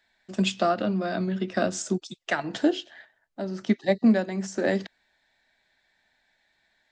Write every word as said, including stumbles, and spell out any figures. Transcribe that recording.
Den Staat an, weil Amerika ist so gigantisch. Also, es gibt Ecken, da denkst du echt